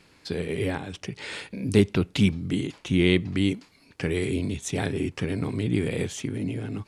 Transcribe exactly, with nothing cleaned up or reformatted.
e altri. Detto Tibbi, Tiebbi, tre iniziali di tre nomi diversi, venivano